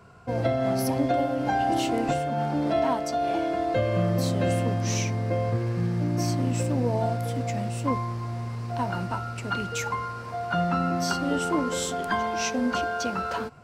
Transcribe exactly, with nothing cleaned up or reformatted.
我三个月是吃素，我大姐吃素食，吃素哦，吃全素，爱玩吧就地球，吃素时身体健康。